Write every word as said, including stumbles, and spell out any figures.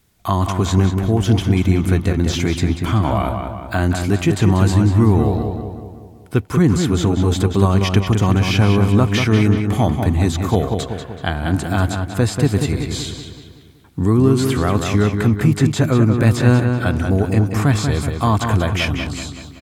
Art was an important medium for demonstrating power and legitimizing rule. The prince was almost obliged to put on a show of luxury and pomp in his court and at festivities. Rulers throughout Europe competed to own better and more impressive art collections.